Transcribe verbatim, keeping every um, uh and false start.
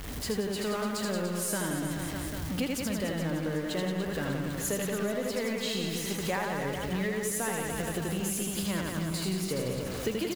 To the Toronto Sun, Gittsmeden member Jen Wickham said hereditary chiefs had gathered near the site of the B C camp on Tuesday. The